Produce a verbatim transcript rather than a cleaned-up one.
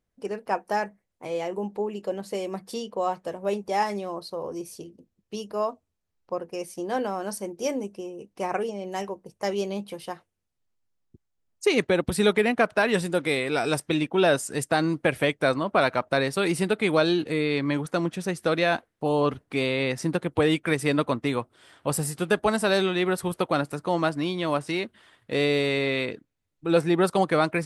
querer captar eh, algún público, no sé, más chico, hasta los veinte años o diez y pico, porque si no, no, no se entiende que, que arruinen algo que está bien hecho ya. Sí, pero pues si lo querían captar, yo siento que la- las películas están perfectas, ¿no? Para captar eso. Y siento que igual eh, me gusta mucho esa historia porque siento que puede ir creciendo contigo. O sea, si tú te pones a leer los libros justo cuando estás como más niño o así, eh, los libros como que van creciendo